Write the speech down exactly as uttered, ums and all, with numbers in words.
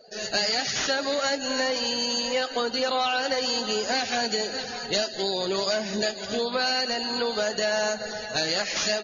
أَيَحْسَبُ أَن لَّن يَقْدِرَ عَلَيْهِ أَحَدٌ يَقُولُ أَهْلَكْتُ مَالًا لُّبَدًا